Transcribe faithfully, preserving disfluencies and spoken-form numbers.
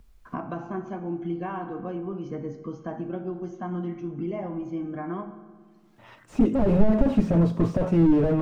Abbastanza complicato, poi voi vi siete spostati proprio quest'anno del giubileo, mi sembra, no? Sì, no, in realtà ci siamo spostati l'anno